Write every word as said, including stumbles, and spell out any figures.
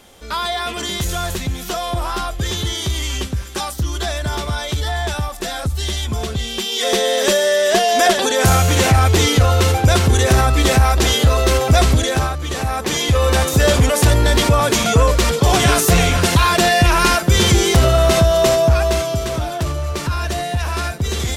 I am rejoicing so happily, cause today now my day of testimony. Yeah. Make we dey happy, dey happy, oh. Make we dey happy, dey happy, oh. Make we dey happy, dey happy, oh. Like say we no send anybody, oh. Oh yeah, sing. I dey happy, oh. I dey happy.